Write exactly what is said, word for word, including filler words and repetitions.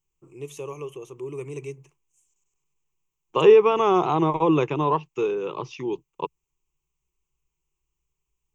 نفسي اروح الاقصر واسوان، بيقولوا جميله جدا. طيب انا انا اقول لك، انا رحت اسيوط.